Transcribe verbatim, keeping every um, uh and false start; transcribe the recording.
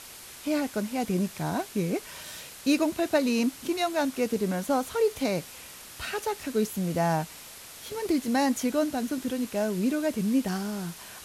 해야 할 건 해야 되니까. 예. 이공팔팔 님, 김혜영과 함께 들으면서 서리태 타작하고 있습니다. 힘은 들지만 즐거운 방송 들으니까 위로가 됩니다.